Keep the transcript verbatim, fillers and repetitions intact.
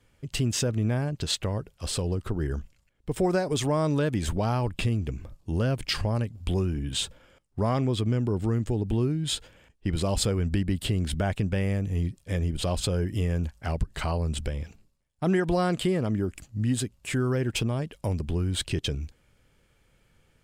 nineteen seventy-nine to start a solo career. Before that was Ron Levy's Wild Kingdom, Levtronic Blues. Ron was a member of Roomful of Blues. He was also in B B King's backing band, and he, and he was also in Albert Collins' band. I'm Near Blind Ken. I'm your music curator tonight on The Blues Kitchen.